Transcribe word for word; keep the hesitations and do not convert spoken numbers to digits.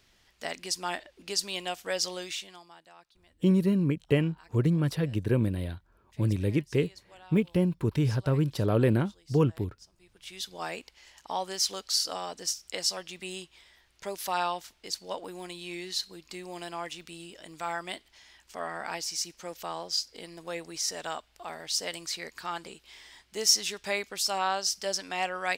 that gives my gives me enough resolution on my document. Iñren mitten huding macha gidra menaya. Uni lagit te mitten puthi hatawin chalaw lena Bolpur. Some people choose white. All this looks uh, this sRGB profile is what we want to use. We do want an R G B environment for our I C C profiles in the way we set up our settings here at Conde. This is your paper size. Doesn't matter right